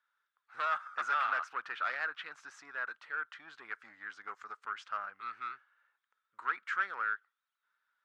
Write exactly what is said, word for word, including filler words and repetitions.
as a Canucksploitation. I had a chance to see that at Terror Tuesday a few years ago for the first time. Mm-hmm. Great trailer.